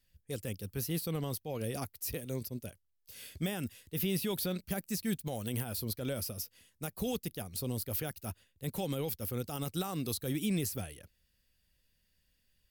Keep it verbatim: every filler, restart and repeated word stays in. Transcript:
helt enkelt. Precis som när man sparar i aktier eller något sånt där. Men det finns ju också en praktisk utmaning här som ska lösas. Narkotikan som de ska frakta, den kommer ofta från ett annat land och ska ju in i Sverige.